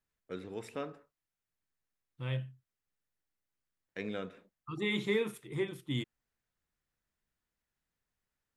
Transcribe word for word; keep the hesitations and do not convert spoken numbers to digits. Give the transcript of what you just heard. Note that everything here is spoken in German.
Also Russland, Nein. England. Also ich hilf, hilf dir.